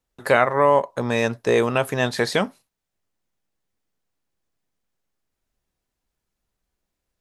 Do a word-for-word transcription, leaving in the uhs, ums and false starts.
Carro mediante una financiación.